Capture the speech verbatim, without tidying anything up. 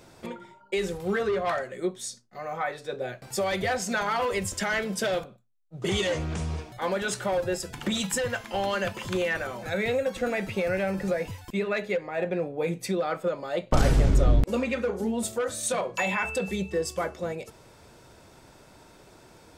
is really hard. Oops, I don't know how I just did that. So I guess now it's time to beat it. I'm gonna just call this Beaten on a Piano. I think I'm gonna turn my piano down because I feel like it might have been way too loud for the mic, but I can't tell. Let me give the rules first. So I have to beat this by playing